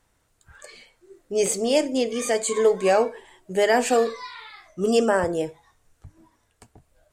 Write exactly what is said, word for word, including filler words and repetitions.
Niezmiernie lizać lubiał, wyrażał mniemanie